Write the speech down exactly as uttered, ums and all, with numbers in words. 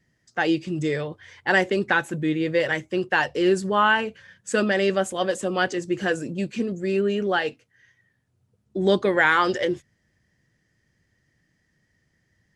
that you can do. And I think that's the beauty of it. And I think that is why so many of us love it so much, is because you can really like look around and